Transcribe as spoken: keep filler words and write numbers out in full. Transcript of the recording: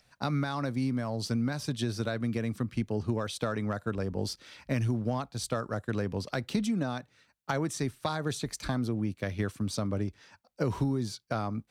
amount of emails and messages that I've been getting from people who are starting record labels and who want to start record labels. I kid you not, I would say five or six times a week I hear from somebody who is um,